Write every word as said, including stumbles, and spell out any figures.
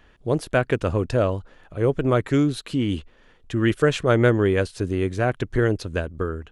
Once back at the hotel, I opened my Coues key to refresh my memory as to the exact appearance of that bird.